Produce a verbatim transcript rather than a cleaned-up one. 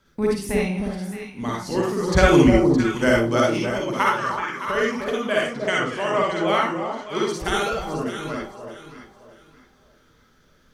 What you saying? My sources are telling me that, that even I, crazy coming back to kind of start off July, it was time for me.